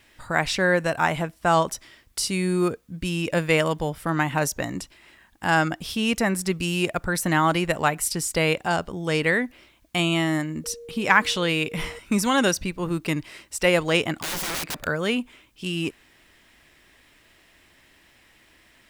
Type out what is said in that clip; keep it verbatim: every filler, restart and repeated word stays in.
pressure that I have felt to be available for my husband. Um, he tends to be a personality that likes to stay up later. And he actually, he's one of those people who can stay up late and also wake up early. He